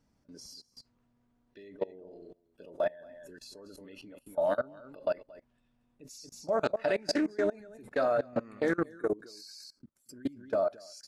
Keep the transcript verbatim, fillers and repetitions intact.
this big old bit of land. They're sort of making a farm, but like, like it's it's more of a petting zoo, really. They've got a pair of goats, three ducks,